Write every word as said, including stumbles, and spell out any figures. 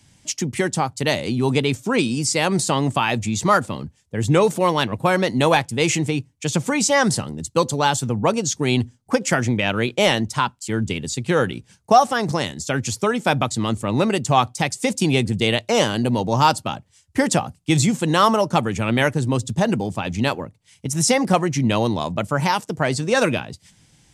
To Pure Talk today, you'll get a free Samsung five G smartphone. There's no four-line requirement, no activation fee, just a free Samsung that's built to last with a rugged screen, quick charging battery, and top-tier data security. Qualifying plans start at just thirty-five bucks a month for unlimited talk, text, fifteen gigs of data, and a mobile hotspot. Pure Talk gives you phenomenal coverage on America's most dependable five G network. It's the same coverage you know and love, but for half the price of the other guys.